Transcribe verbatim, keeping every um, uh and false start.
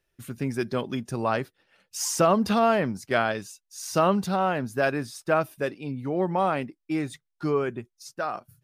for things that don't lead to life. Sometimes, guys, sometimes that is stuff that in your mind is good stuff.